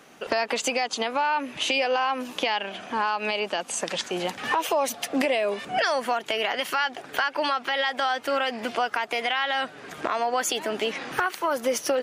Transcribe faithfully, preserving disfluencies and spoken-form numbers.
A câștigat cineva și el a, chiar a meritat să câștige. A fost greu. Nu foarte greu. De fapt, acum pe la a doua tură după catedrală m-am obosit un pic. A fost destul